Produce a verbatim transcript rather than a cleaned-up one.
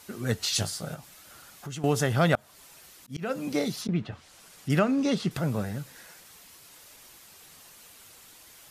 외치셨어요. 구십오 세 현역. 이런 게 힙이죠. 이런 게 힙한 거예요.